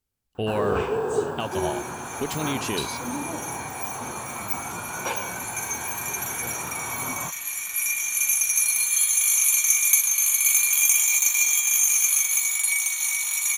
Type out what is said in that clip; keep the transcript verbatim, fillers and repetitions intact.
or alcohol? Which one do you choose?